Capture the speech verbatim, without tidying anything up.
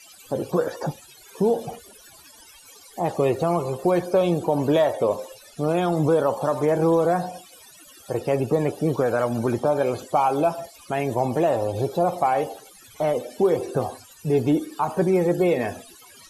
di questo. Uh. Ecco, diciamo che questo è incompleto, non è un vero e proprio errore, perché dipende comunque dalla mobilità della spalla, ma è incompleto. Se ce la fai è questo, devi aprire bene,